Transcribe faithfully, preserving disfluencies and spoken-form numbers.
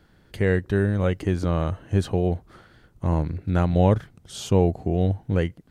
character, like his uh his whole um Namor, so cool. Like